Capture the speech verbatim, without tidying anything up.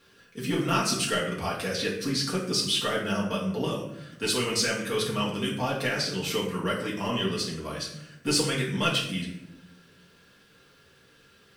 If you have not subscribed to the podcast yet, please click the subscribe now button below. This way, when Sam and Coast come out with a new podcast, it'll show up directly on your listening device. This will make it much easier.